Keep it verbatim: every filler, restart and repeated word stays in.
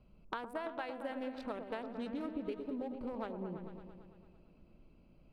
আজারবাইজানের সরকার ভিডিওটি দেখে মুগ্ধ হয়নি।